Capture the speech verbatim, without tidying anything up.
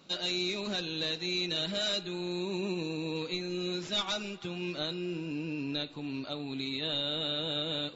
أيها الذين هادوا إن زعمتم أنكم أولياء